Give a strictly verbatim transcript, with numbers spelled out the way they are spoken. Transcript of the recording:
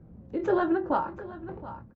It's eleven o'clock. It's eleven o'clock.